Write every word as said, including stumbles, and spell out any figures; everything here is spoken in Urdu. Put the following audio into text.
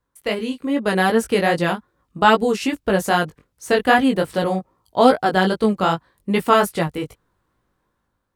اس تحریک میں بنارس کے راجا بابو شیو پرساد سرکاری دفتروں اور عدالتوں کا نفاذ چاہتے تھے۔